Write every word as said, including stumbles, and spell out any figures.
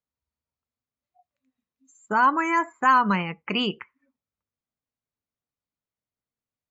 Самая-самая, крик!